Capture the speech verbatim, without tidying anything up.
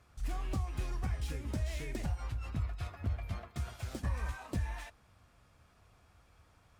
Come on, do the right thing, baby.